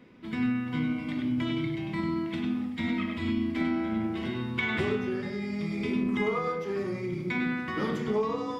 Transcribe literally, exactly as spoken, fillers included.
Poor Jane, poor Jane, don't you hold